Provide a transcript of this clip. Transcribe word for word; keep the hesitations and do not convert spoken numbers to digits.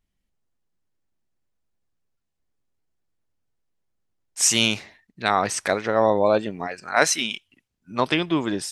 Sim, não, esse cara jogava bola demais, mano. Assim, não tenho dúvidas.